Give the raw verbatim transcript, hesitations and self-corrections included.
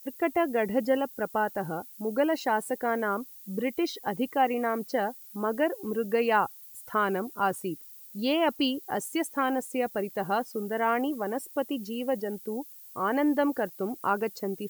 मर्कटगढजलप्रपातः मुगलशासकानां British अधिकारिणां च मगर मृगया स्थानम् आसीत्, ये अपि अस्य स्थानस्य परितः सुन्दराणि वनस्पति जीवजन्तु आनन्दं कर्तुम् आगच्छन्ति स्म।